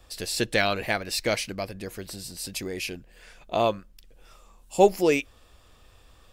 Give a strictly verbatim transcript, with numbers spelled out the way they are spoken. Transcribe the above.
to sit down and have a discussion about the differences in the situation. Um, hopefully,